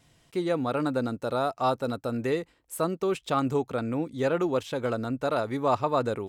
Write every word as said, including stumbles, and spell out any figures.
ಆಕೆಯ ಮರಣದ ನಂತರ, ಆತನ ತಂದೆ ಸಂತೋಷ್ ಚಾಂಧೋಕ್ರನ್ನು ಎರಡು ವರ್ಷಗಳ ನಂತರ ವಿವಾಹವಾದರು.